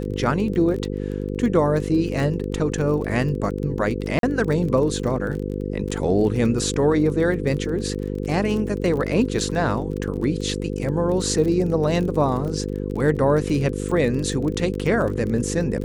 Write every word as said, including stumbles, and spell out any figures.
Johnny Dewett, to Dorothy and Toto and Button Bright and the Rainbow's Daughter, and told him the story of their adventures, adding that they were anxious now to reach the Emerald City in the Land of Oz, where Dorothy had friends who would take care of them and send them